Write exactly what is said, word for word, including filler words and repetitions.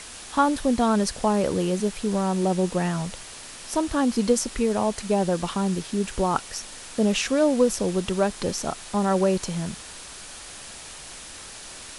Hans went on as quietly as if he were on level ground. Sometimes he disappeared altogether behind the huge blocks, then a shrill whistle would direct us on our way to him.